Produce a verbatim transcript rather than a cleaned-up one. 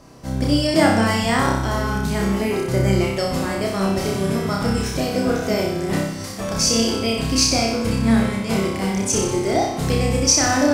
പിന്നെ ഈ ഒരു അബായ നമ്മൾ എടുത്തതല്ല കേട്ടോ, ഉമ്മാൻ്റെ മാമല് മൂന്ന് ഉമ്മാക്കൊക്കെ ഇഷ്ടമായിട്ട് കൊടുത്തായിരുന്നു. പക്ഷേ ഇതെനിക്കിഷ്ടമായപ്പോൾ പിന്നെ ഞാൻ തന്നെ എടുക്കുകയാണ് ചെയ്തത്. പിന്നെ ഇതിൻ്റെ ഷാൾ